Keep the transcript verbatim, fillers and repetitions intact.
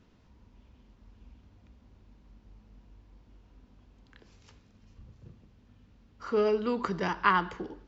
和 Look 的 Up